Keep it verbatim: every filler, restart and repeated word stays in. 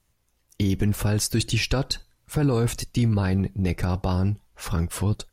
Ebenfalls durch die Stadt verläuft die Main-Neckar-Bahn Frankfurt